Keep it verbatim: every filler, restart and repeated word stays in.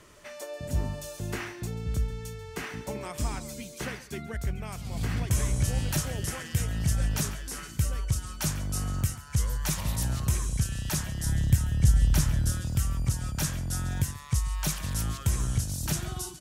On a high-speed chase, they recognize my plate. Only for one eighty-seven and three six.